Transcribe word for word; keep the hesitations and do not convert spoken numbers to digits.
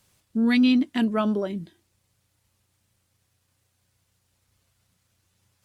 Ringing and rumbling.